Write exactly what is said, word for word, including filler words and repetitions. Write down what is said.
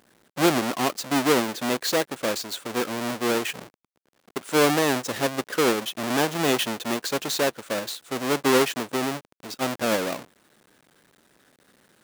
Women ought to be willing to make sacrifices for their own liberation. But for a man to have the courage and imagination to make such a sacrifice for the liberation of women is unparalleled.